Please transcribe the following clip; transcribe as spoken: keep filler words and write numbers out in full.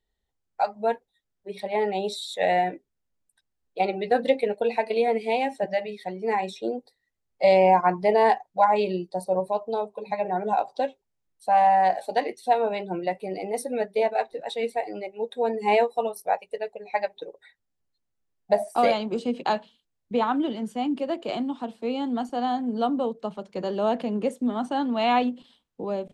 اكبر، بيخلينا نعيش آه، يعني بندرك ان كل حاجة ليها نهاية، فده بيخلينا عايشين آه، عندنا وعي لتصرفاتنا وكل حاجة بنعملها اكتر. ف... فده الاتفاق ما بينهم. لكن الناس المادية بقى بتبقى شايفة ان الموت هو النهاية وخلاص، بعد كده كل حاجة بتروح. بس اه يعني بيبقوا شايفين آه، بيعاملوا الإنسان كده كأنه حرفيا مثلا لمبة واتطفت كده، اللي هو كان جسم مثلا واعي و